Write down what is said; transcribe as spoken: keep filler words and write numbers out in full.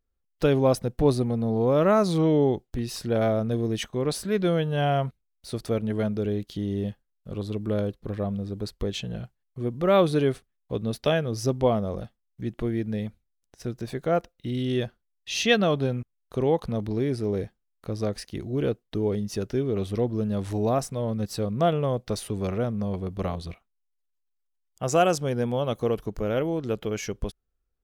Та й, власне, позаминулого разу, після невеличкого розслідування, софтверні вендори, які розробляють програмне забезпечення веб-браузерів, одностайно забанили відповідний сертифікат і ще на один крок наблизили казахський уряд до ініціативи розроблення власного національного та суверенного веб-браузера. А зараз ми йдемо на коротку перерву для того, щоб